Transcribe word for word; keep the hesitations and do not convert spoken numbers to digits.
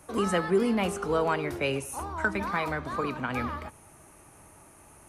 Leaves a really nice glow on your face. Perfect primer before you put on your makeup.